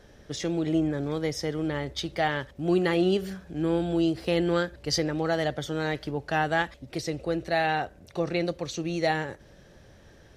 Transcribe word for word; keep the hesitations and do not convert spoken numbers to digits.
Cuestión muy linda, ¿no? De ser una chica muy naive, no muy ingenua, que se enamora de la persona equivocada y que se encuentra corriendo por su vida.